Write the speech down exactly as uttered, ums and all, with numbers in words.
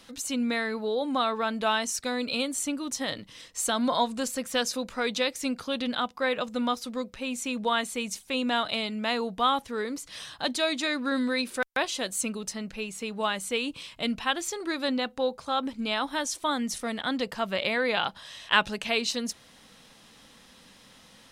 in Merriwall, Murrurundi, Scone and Singleton. Some of the successful projects include an upgrade of the Muswellbrook P C Y C's female and male bathrooms, a dojo room refresh at Singleton P C Y C, and Patterson River Netball Club now has funds for an undercover area. Applications